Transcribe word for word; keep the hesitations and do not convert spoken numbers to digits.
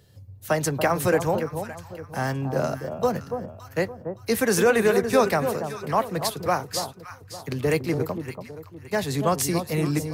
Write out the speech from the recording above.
Find some camphor at home and uh, burn it. Right? If it is really, really pure camphor, not mixed with wax, it will directly become ashes. You will not see any liquid.